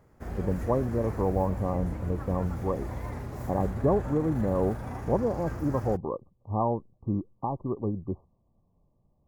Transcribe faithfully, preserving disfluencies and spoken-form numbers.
They've been playing together for a long time, and they sound great. And I don't really know, well, I'm going to ask Eva Holbrook how to accurately dis-